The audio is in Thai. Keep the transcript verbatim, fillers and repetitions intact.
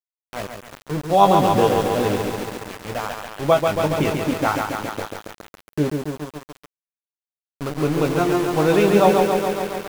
คือเพราะว่ามันเหมือนเดิมก็เลยไม่ได้หรือว่าต้องเปลี่ยนวิธีการคือเหมือนเหมือนเหมือนทางโมเดลลิ่งที่เขา